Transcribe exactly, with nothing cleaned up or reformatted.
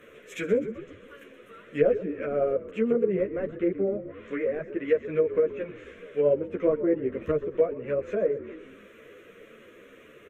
Excuse me? Yes, uh, do you remember the magic eight ball where you ask it a yes or no question? Well, Mister Clark Radio, you can press the button, he'll say,